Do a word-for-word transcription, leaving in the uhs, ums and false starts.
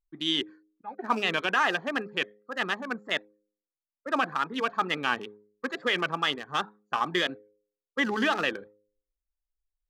ดี น้องจะทำไงหน่อยก็ได้แหละให้มันเผ็ด เข้าใจไหม ให้มันเสร็จ ไม่ต้องมาถามพี่ว่าทำยังไง แล้วจะเทรนมาทำไมเนี่ย ฮะ สาม เดือน ไม่รู้เรื่องอะไรเลย